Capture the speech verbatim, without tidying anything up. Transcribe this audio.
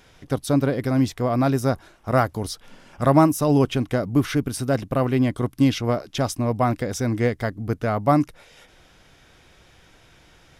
Директор Центра экономического анализа «Ракурс». Роман Солодченко, бывший председатель правления крупнейшего частного банка СНГ, как БТА-банк.